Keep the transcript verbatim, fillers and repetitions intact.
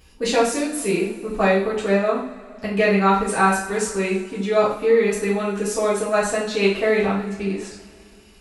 "We shall soon see," replied Corchuelo, and getting off his ass briskly, he drew out furiously one of the swords the licentiate carried on his beast.